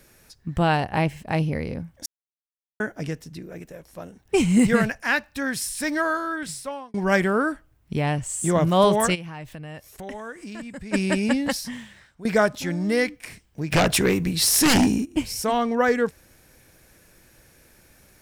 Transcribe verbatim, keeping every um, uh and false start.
But I, I hear you. I get to do, I get to have fun. You're an actor, singer, songwriter. Yes. You are multi-hyphenate. Four, four E Ps. We got your Nick. We got your A B C. Songwriter.